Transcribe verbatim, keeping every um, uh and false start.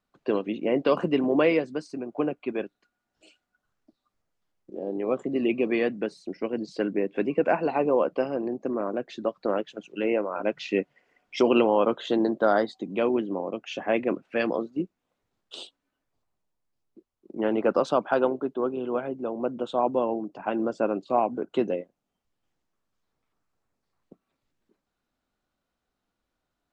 كنت ما فيش، يعني انت واخد المميز بس من كونك كبرت، يعني واخد الايجابيات بس مش واخد السلبيات. فدي كانت احلى حاجه وقتها، ان انت ما عليكش ضغط، ما عليكش مسؤوليه، ما عليكش شغل، ما وراكش ان انت عايز تتجوز، ما وراكش حاجه. فاهم قصدي؟ يعني كانت اصعب حاجه ممكن تواجه الواحد لو ماده صعبه او امتحان مثلا صعب كده يعني.